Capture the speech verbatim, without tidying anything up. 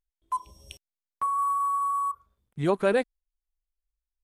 You're correct.